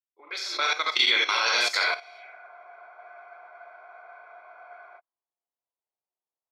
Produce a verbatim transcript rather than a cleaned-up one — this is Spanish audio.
Un desembarco anfibio en Madagascar.